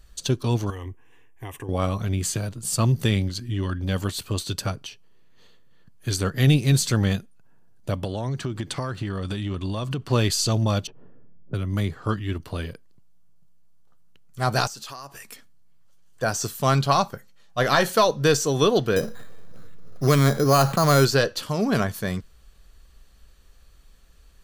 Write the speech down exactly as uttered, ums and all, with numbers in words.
took over him after a while, and he said, some things you are never supposed to touch. Is there any instrument that belonged to a guitar hero that you would love to play so much that it may hurt you to play it? Now that's a topic. That's a fun topic. Like, I felt this a little bit when last time I was at Toman, I think.